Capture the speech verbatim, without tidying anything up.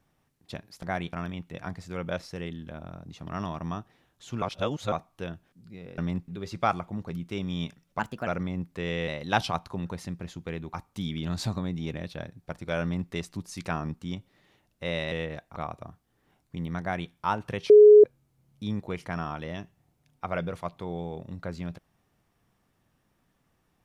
cioè magari stranamente, anche se dovrebbe essere il, diciamo, la norma, sulla chat, dove si parla comunque di temi particolarmente, la chat comunque è sempre super educativi, non so come dire, cioè particolarmente stuzzicanti, è quindi magari altre chat in quel canale avrebbero fatto un casino.